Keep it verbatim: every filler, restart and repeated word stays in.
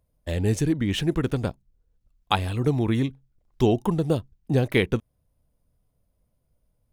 മാനേജരെ ഭീഷണിപ്പെടുത്തണ്ട. അയാളുടെ മുറിയിൽ തോക്കുണ്ടെന്നാ ഞാൻ കേട്ടത്.